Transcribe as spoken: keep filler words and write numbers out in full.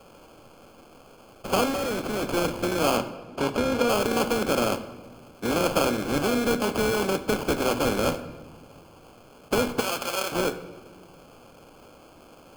さんまるいちの教室には時計がありませんから、皆さん自分で時計を持ってきてくださいね。テストは必ず